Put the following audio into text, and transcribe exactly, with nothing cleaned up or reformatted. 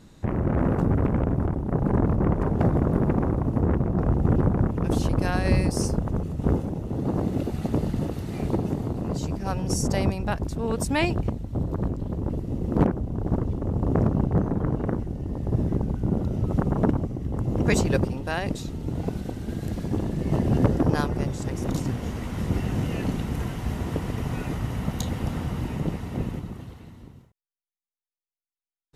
Off she goes. And she comes steaming back towards me. Pretty looking boat. Now I'm going to take some still.